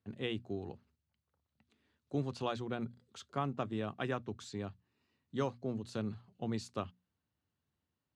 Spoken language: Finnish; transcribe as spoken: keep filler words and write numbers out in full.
ei kuulu. Konfutsalaisuuden kantavia ajatuksia jo Konfutsen omista